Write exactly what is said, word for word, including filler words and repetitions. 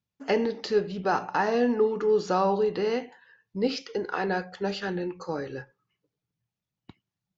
endete wie bei allen Nodosauridae nicht in einer knöchernen Keule.